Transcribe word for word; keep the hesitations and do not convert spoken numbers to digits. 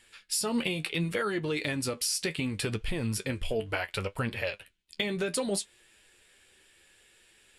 some ink invariably ends up sticking to the pins and pulled back to the printhead. And that's almost